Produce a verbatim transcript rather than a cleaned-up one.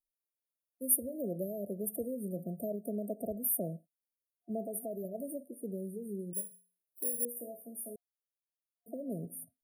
Em segundo lugar, eu gostaria de levantar o tema da tradução, uma das variadas aptidões de Gilda, que exerceu a função atualmente.